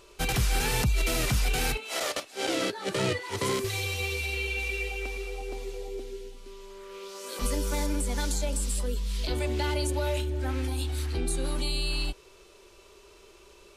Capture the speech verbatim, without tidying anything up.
And I'm chasing sleep. Everybody's worried about me. I'm too deep.